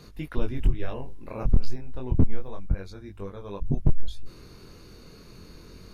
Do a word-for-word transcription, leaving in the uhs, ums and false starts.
L'article editorial representa l'opinió de l'empresa editora de la publicació.